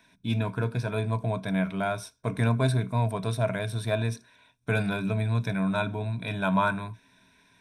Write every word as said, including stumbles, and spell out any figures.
Y no creo que sea lo mismo como tenerlas, porque uno puede subir como fotos a redes sociales, pero no es lo mismo tener un álbum en la mano